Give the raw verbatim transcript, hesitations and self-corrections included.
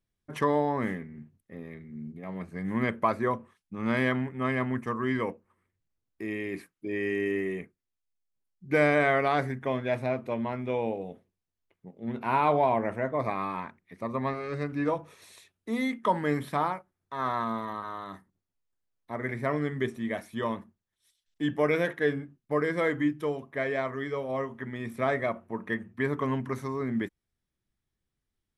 en, en, digamos, en un espacio donde no haya, no haya mucho ruido. Este, de verdad, es como ya estar tomando un agua o refrescos, a estar tomando en ese sentido y comenzar a, a realizar una investigación. Y por eso es que, por eso evito que haya ruido o algo que me distraiga, porque empiezo con un proceso de investigación